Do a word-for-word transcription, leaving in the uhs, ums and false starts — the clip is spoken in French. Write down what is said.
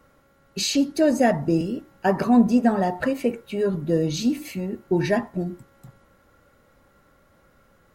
Chitose-Abe a grandi dans la préfecture de Gifu au Japon.